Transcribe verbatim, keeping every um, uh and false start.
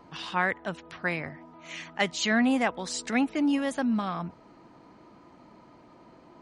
a heart of prayer, a journey that will strengthen you as a mom